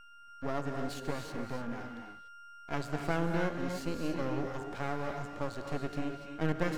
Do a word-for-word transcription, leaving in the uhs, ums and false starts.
rather than stress and burnout. As the founder and C E O of Power of Positivity and a best